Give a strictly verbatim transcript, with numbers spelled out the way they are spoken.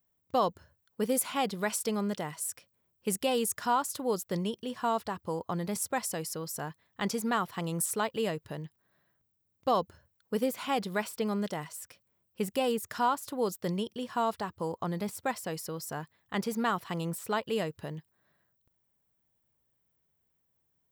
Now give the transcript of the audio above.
Bob, with his head resting on the desk, his gaze cast towards the neatly halved apple on an espresso saucer and his mouth hanging slightly open. Bob, with his head resting on the desk, his gaze cast towards the neatly halved apple on an espresso saucer and his mouth hanging slightly open.